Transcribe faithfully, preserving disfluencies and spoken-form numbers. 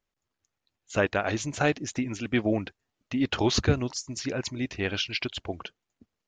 Seit der Eisenzeit ist die Insel bewohnt, die Etrusker nutzten sie als militärischen Stützpunkt.